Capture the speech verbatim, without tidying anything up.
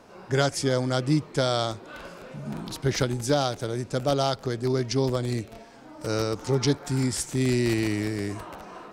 Grazie a una ditta specializzata, la ditta Balacco, e due giovani eh, progettisti